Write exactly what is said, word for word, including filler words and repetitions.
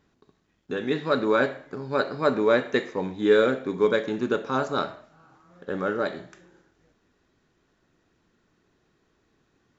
that means what do I what what do I take from here to go back into the past lah am I right